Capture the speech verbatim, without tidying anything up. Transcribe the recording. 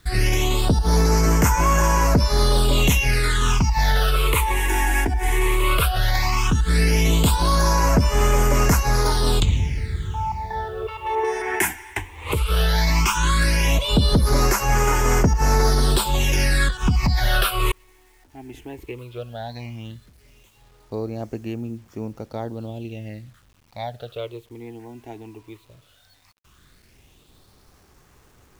हम smash gaming zone में आ गए हैं और यहाँ पे गेमिंग जोन का कार्ड बनवा लिया है। कार्ड का charges minimum one thousand rupees है।